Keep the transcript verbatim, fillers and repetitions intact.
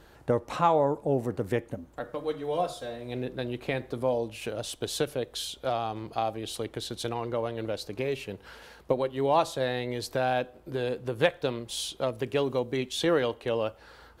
their power over the victim. Right, but what you are saying, and then you can't divulge uh, specifics, um, obviously, because it's an ongoing investigation, but what you are saying is that the, the victims of the Gilgo Beach serial killer